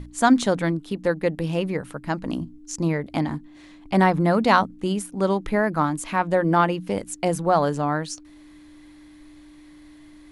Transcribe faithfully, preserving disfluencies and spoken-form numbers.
Some children keep their good behavior for company," sneered Enna, "and I've no doubt these little paragons have their naughty fits as well as ours."